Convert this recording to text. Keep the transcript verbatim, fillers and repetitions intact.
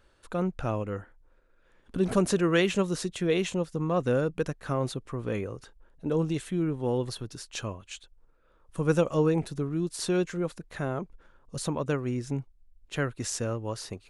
of gunpowder. But in consideration of the situation of the mother, better counsel prevailed, and only a few revolvers were discharged. For whether owing to the rude surgery of the camp or some other reason, Cherokee Sal was sinking